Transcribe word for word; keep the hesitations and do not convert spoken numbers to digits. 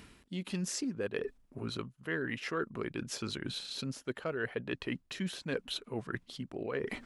You can see that it was a very short-bladed scissors, since the cutter had to take two snips over to keep away.